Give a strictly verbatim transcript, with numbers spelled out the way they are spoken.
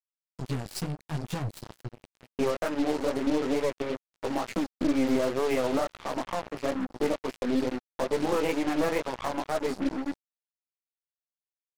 یا څنګه انجام ساتلی یو تن مور به د مور غېږه کې په ماشوم کېږي یا زوی یا اولاد خامخا خوشحالي ډېره خوشحالي لري او د مور غېږې نه لرې خو خامخا د